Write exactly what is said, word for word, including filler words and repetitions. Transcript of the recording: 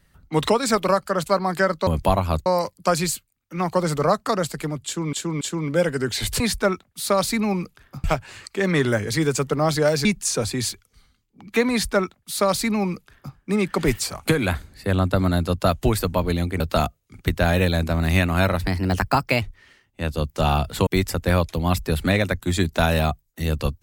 Mutta kotiseuturakkaudesta varmaan kertoo... Parhaat. Tai siis, no kotiseuturakkaudestakin, mutta sun, sun, sun merkityksestä. Niistä saa sinun äh, Kemille, ja siitä, että sä oot tänne asiaa esiin. Pizza, siis Kemistä saa sinun nimikkopizzaa. Kyllä, siellä on tämmöinen tota, puistopaviljonkin, jota pitää edelleen tämmöinen hieno herras nimeltä Kake. Ja tota, se on pizza tehottomasti, jos meikältä kysytään ja, ja tota,